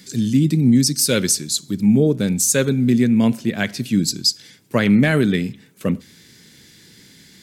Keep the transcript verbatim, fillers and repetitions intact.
leading music services with more than seven million monthly active users, primarily from